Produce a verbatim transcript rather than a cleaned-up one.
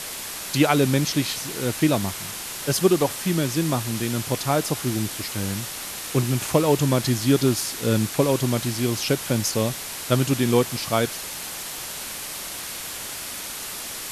die alle menschlich äh, Fehler machen. Es würde doch viel mehr Sinn machen, denen ein Portal zur Verfügung zu stellen und ein vollautomatisiertes, äh, ein vollautomatisiertes Chatfenster, damit du den Leuten schreibst,